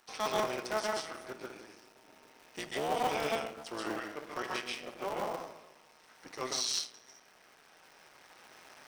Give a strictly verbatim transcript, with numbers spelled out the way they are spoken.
following the water through the preaching of God, because